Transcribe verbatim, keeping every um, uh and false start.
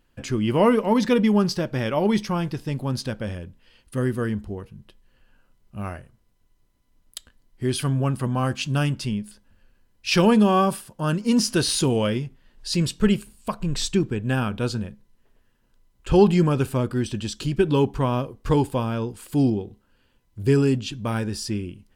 True. You've always, always got to be one step ahead, always trying to think one step ahead. Very, very important. All right. Here's from one from March nineteenth. Showing off on Instasoy seems pretty fucking stupid now, doesn't it? Told you motherfuckers to just keep it low pro- profile, fool. Village by the sea.